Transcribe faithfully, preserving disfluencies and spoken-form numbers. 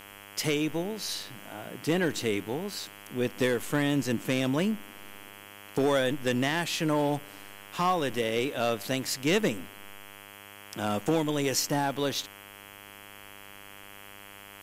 tables, uh, dinner tables with their friends and family for a, the national holiday of Thanksgiving, uh, formally established